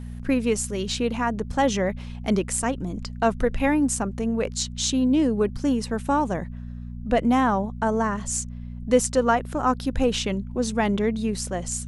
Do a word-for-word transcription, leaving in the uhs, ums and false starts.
Previously, she had had the pleasure and excitement of preparing something which she knew would please her father. But now, alas, this delightful occupation was rendered useless.